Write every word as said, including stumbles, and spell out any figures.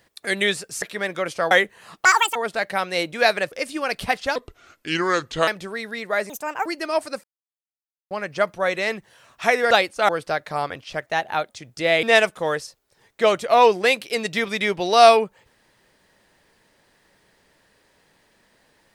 or news, recommend go to Star Wars. Uh, over at Star Wars dot com, they do have it. If you want to catch up, you don't have time to reread Rising Storm, or read them all for the f- want to jump right in, highly recommend Star Wars dot com and check that out today. And then, of course, go to, oh, link in the doobly-doo below.